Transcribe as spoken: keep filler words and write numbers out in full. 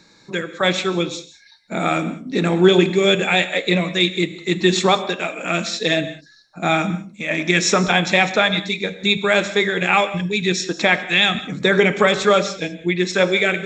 Their pressure was, um, you know, really good. I, you know, they it, it disrupted us, and um, yeah, I guess sometimes halftime you take a deep breath, figure it out, and we just attack them. If they're going to pressure us, and we just said we got to go.